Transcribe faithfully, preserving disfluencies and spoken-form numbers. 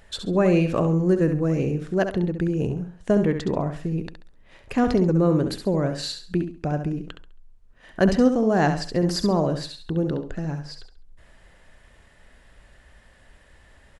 Wave on livid wave leapt into being, thundered to our feet, counting the moments for us, beat by beat, until the last and smallest dwindled past.